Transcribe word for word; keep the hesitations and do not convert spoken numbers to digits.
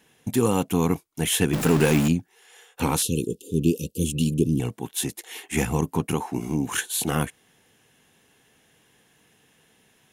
Ventilátor, než se vyprodají, hlásali obchody a každý, kdo měl pocit, že horko trochu hůř snáší.